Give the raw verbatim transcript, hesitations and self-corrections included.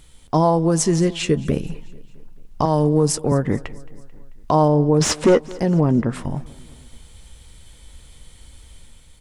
All was as it should be. All was ordered. All was fit and wonderful.